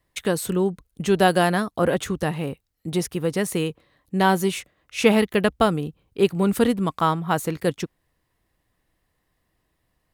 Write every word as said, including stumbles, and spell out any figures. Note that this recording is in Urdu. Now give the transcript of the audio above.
کا اسلوب جداگانہ اور اچھوتا ہے جس کی وجہ سے نازش شہر کڈپہ میں ایک منفرد مقام حاصل کر چکی